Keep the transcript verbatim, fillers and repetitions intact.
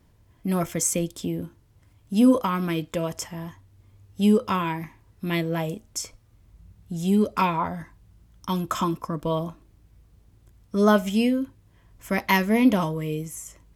nor forsake you. You are my daughter. You are my light. You are unconquerable. Love you forever and always.